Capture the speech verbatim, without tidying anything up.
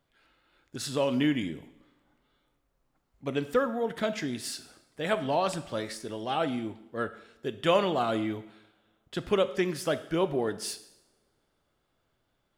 This is all new to you. But in third world countries, they have laws in place that allow you, or that don't allow you, to put up things like billboards